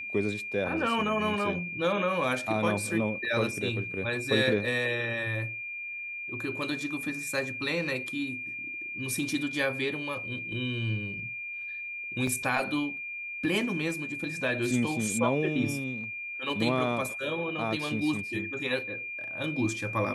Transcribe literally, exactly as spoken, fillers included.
Coisas de Ah, terras, não, assim, não, não não, sei. não. Não, não. Acho que Ah, pode não, ser não, dela, pode crer, pode sim. crer, Mas pode crer. é, é... O que, quando eu digo felicidade plena é que no sentido de haver uma, um, um, um estado pleno mesmo de felicidade. Eu Sim, estou sim, só feliz. não, Eu não não tenho há... preocupação, eu não Ah, tenho sim, sim, angústia. sim. Tipo assim, é- é- angústia é a palavra.